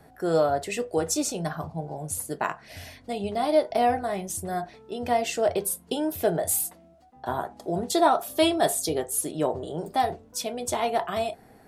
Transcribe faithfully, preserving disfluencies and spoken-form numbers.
个就是国际性的航空公司吧。那 United Airlines 呢，应该说 it's infamous 啊、呃，我们知道 famous 这个词有名，但前面加一个 i